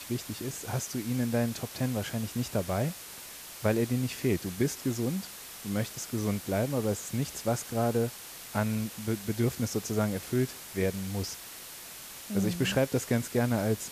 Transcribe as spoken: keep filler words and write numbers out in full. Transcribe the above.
wichtig ist, hast du ihn in deinen Top zehn wahrscheinlich nicht dabei, weil er dir nicht fehlt. Du bist gesund, du möchtest gesund bleiben, aber es ist nichts, was gerade an Be- Bedürfnis sozusagen erfüllt werden muss. Also ich beschreibe das ganz gerne als,